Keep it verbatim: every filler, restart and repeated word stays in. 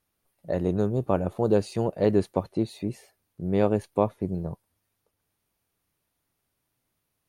Elle est nommée par la fondation Aide sportive suisse, meilleur espoir féminin.